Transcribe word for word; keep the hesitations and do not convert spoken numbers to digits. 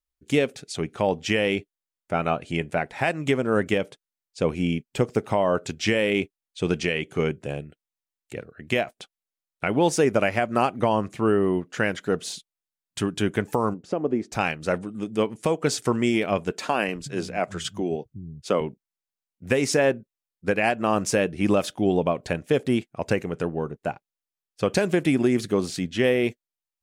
gift. So he called Jay, found out he in fact hadn't given her a gift. So he took the car to Jay so that Jay could then get her a gift. I will say that I have not gone through transcripts to, to confirm some of these times. I've, the, the focus for me of the times is after school. So they said that Adnan said he left school about ten fifty. I'll take him at their word at that. So ten fifty leaves, goes to see Jay.